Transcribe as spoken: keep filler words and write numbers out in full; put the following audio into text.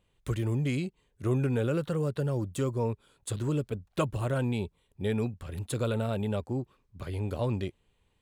ఇప్పటి నుండి రెండు నెలల తర్వాత నా ఉద్యోగం, చదువుల పెద్ద భారాన్ని నేను భరించగలనా అని నాకు భయంగా ఉంది.